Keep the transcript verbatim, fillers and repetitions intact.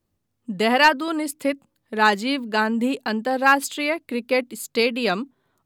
देहरादून स्थित राजीव गांधी अंतर्राष्ट्रीय cricket stadium